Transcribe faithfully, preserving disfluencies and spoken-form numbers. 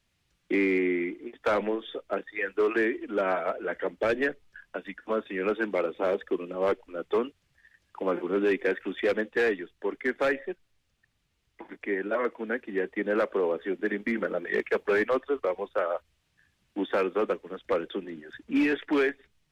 Eh, estamos haciéndole la, la campaña, así como a señoras embarazadas con una vacunatón, como algunas dedicadas exclusivamente a ellos. ¿Por qué Pfizer? Porque es la vacuna que ya tiene la aprobación del INVIMA. A la medida que aprueben otras, vamos a usar otras vacunas para estos niños. Y después